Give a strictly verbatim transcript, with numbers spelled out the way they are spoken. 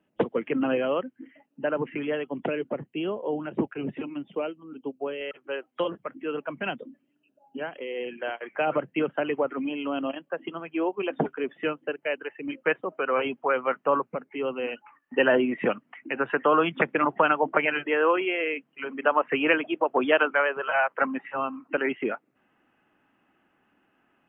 por cualquier navegador, da la posibilidad de comprar el partido o una suscripción mensual donde tú puedes ver todos los partidos del campeonato. Ya, eh, la, cada partido sale cuatro mil novecientos noventa, si no me equivoco, y la suscripción cerca de trece mil pesos, pero ahí puedes ver todos los partidos de, de la división. Entonces, todos los hinchas que no nos pueden acompañar el día de hoy, eh, los invitamos a seguir al equipo, a apoyar a través de la transmisión televisiva.